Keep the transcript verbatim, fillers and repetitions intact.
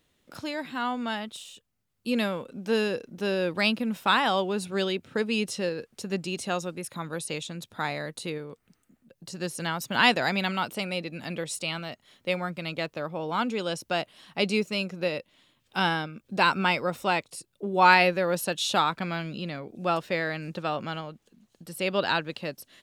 clear how much, you know, the the rank and file was really privy to to the details of these conversations prior to to this announcement either. I mean, I'm not saying they didn't understand that they weren't going to get their whole laundry list, but I do think that um, that might reflect why there was such shock among, you know, welfare and developmental disabled advocates